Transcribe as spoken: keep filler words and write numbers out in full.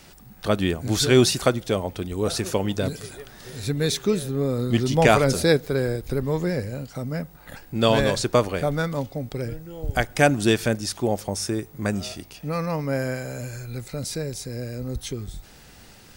traduire. Vous je... serez aussi traducteur, Antonio. Oh, c'est formidable. Je, je m'excuse de, de mon français très, très mauvais, hein, quand même. Non, mais non, c'est pas vrai. Quand même, on comprend. À Cannes, vous avez fait un discours en français magnifique. Non, non, mais le français, c'est une autre chose.